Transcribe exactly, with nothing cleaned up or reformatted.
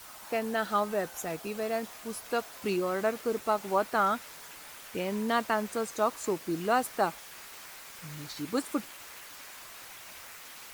तेन्ना हांव वॅबसायटीवेल्यान पुस्तक प्री ऑर्डर करपाक वतां तेन्ना तांचो स्टॉक सोंपिल्लो आसता. नशीबच फुट